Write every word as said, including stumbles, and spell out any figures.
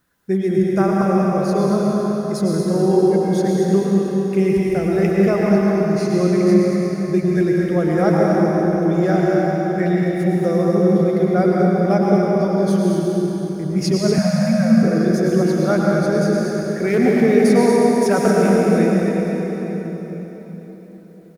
de bienestar para las personas y sobre todo en un centro que establezca unas condiciones de intelectualidad, como concluía el fundador de Enrique Blanco en su misión alejandrina, que debe ser la ciudad. Entonces, creemos que eso se ha perdido.